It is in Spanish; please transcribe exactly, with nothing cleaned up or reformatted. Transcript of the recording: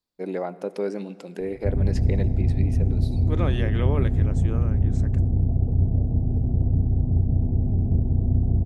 Se levanta todo ese montón de gérmenes que hay en el piso y se los... Bueno, y agloba que la ciudad, o sea, que